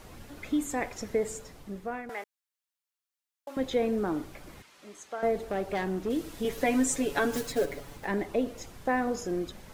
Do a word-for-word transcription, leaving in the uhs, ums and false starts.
peace activist, environmentalist former Jain monk. Inspired by Gandhi, he famously undertook an eight thousand